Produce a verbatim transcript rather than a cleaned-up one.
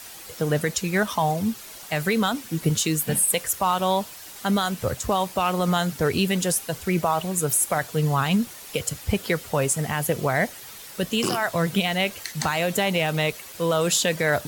delivered to your home every month. You can choose the six bottle a month or twelve bottle a month, or even just the three bottles of sparkling wine. Get to pick your poison, as it were. But these are organic, biodynamic, low sugar,